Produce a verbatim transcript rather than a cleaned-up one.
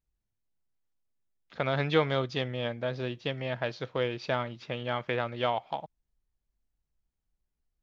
可能很久没有见面，但是一见面还是会像以前一样非常的要好。